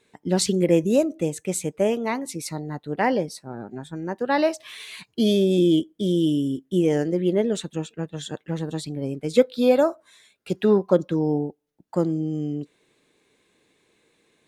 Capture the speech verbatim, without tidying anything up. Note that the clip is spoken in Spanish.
los ingredientes que se tengan, si son naturales o no son naturales, y, y, y de dónde vienen los otros, los, otros, los otros ingredientes. Yo quiero que tú con tu... Con,